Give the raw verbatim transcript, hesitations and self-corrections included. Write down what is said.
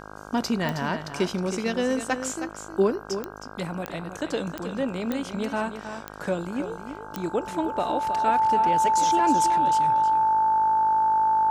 Martina Hert, Kirchenmusikerin Sachsen. Und wir haben heute eine dritte im Bunde, nämlich Mira Körlin, die Rundfunkbeauftragte der Sächsischen Landeskirche.